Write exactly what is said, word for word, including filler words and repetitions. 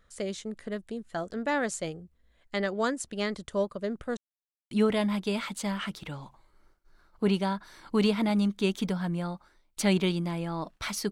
conversation could have been felt embarrassing, and at once began to talk of impersonal. 요란하게 하자 하기로 우리가 우리 하나님께 기도하며 저희를 인하여 파수